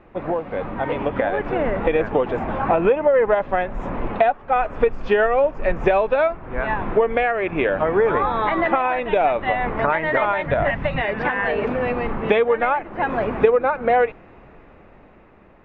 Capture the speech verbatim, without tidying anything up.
It was worth it. I mean, look at it. It is gorgeous. A literary reference, F. Scott Fitzgerald and Zelda yeah. were married here. Oh, really? Oh. And kind of. Kind of. Kind of. They were not. They were not married.